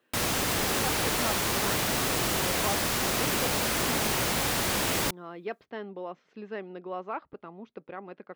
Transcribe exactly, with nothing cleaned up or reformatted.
А, я постоянно была со слезами на глазах, потому что прям это как